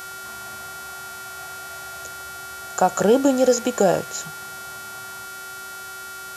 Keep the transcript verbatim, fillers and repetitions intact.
как рыбы не разбегаются